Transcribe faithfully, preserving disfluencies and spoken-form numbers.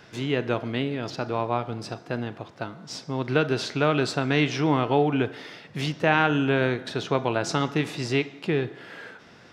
vie à dormir, ça doit avoir une certaine importance. Mais au-delà de cela, le sommeil joue un rôle vital, que ce soit pour la santé physique,